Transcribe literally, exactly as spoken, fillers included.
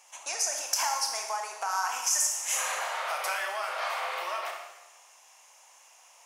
Usually he tells me what he buys. I'll tell you what,